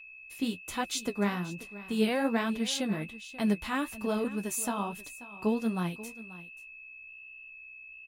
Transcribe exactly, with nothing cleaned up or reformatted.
feet touched the ground, the air around her shimmered, and the path glowed with a soft, golden light.